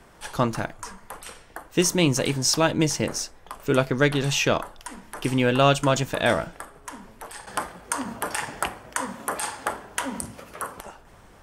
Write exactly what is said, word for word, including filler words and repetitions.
contact. This means that even slight mishits feel like a regular shot, giving you a large margin for error.